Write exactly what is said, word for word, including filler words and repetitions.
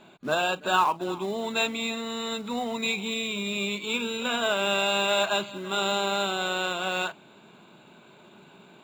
ما تعبدون من دونه إلا أسماء